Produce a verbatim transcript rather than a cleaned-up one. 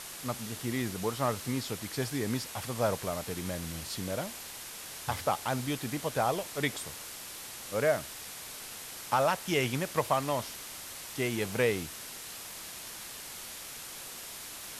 να το διαχειρίζεται. Μπορείς να ρυθμίσεις ότι ξέρεις τι, εμείς αυτά τα αεροπλάνα περιμένουμε σήμερα. Αυτά. Αν δει οτιδήποτε άλλο, ρίξτε το. Ωραία. Αλλά τι έγινε, προφανώς και οι Εβραίοι